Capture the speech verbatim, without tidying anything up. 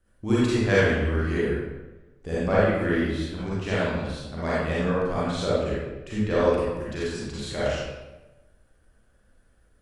Would to heaven you were here, then by degrees and with gentleness I might enter upon a subject too delicate for distant discussion.